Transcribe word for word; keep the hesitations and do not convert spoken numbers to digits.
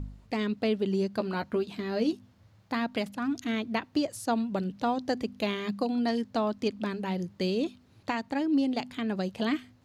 តាមពេលវេលាកំណត់រួចហើយតើព្រះសង្ឃអាចដាក់ពាក្យសុំបន្តទិដ្ឋាការគង់នៅតទៀតបានដែរឬទេតើត្រូវមានលក្ខខណ្ឌអ្វីខ្លះ